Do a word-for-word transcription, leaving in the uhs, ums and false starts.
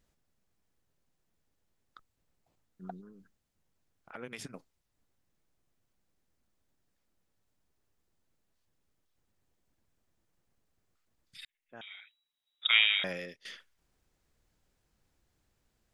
อืมอ่าเรื่องนี้สนุกใช่